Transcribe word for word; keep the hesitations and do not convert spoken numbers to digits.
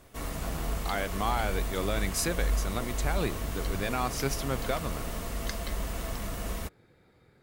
I admire that you're learning civics, and let me tell you that within our system of government,